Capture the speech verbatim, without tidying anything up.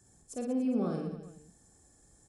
seventy-one,